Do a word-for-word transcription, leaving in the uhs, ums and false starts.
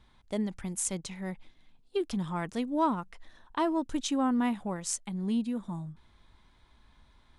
Then the prince said to her, "You can hardly walk. I will put you on my horse and lead you home."